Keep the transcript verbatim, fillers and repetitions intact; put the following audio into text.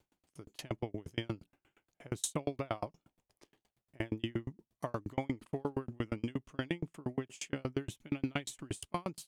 the temple within has sold out, and you are going forward with a new printing for which uh, there's been a nice response